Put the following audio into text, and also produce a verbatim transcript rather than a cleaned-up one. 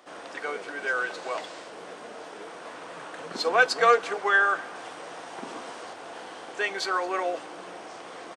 to go through there as well. So let's go to where things are a little